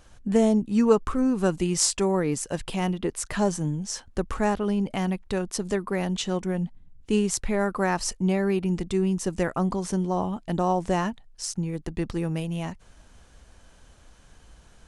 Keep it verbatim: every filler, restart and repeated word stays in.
Then you approve of these stories of candidates' cousins, the prattling anecdotes of their grandchildren, these paragraphs narrating the doings of their uncles-in-law, and all that?" sneered the bibliomaniac.